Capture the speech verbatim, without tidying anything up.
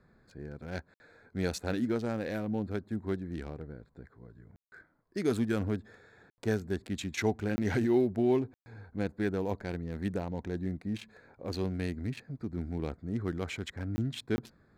célre. Mi aztán igazán elmondhatjuk, hogy viharvertek vagyunk. Igaz ugyan, hogy kezd egy kicsit sok lenni a jóból, mert például akármilyen vidámak legyünk is, azon még mi sem tudunk mulatni, hogy lassacskán nincs több